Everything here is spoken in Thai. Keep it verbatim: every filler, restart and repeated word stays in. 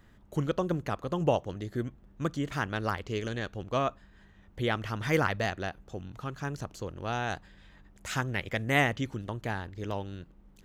คุณก็ต้องกำกับก็ต้องบอกผมดิคือเมื่อกี้ผ่านมาหลายเทคแล้วเนี่ยผมก็พยายามทำให้หลายแบบแหละผมค่อนข้างสับสนว่าทางไหนกันแน่ที่คุณต้องการคือลอง